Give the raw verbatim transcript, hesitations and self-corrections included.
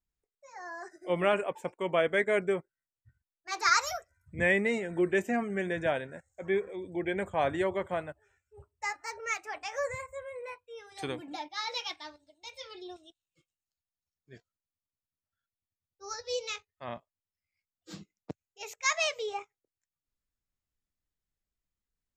उमरा अब सबको बाय बाय कर दो। मैं जा रही हूँ। नहीं नहीं, गुड्डे से हम मिलने जा रहे हैं। अभी गुड्डे ने खा लिया होगा खाना, तब तक मैं छोटे गुड्डे से मिल लेती हूँ। चलो गुड्डा खा लेगा तब गुड्डे से मिल लूंगी। तू भी ना? हाँ। किसका बेबी है?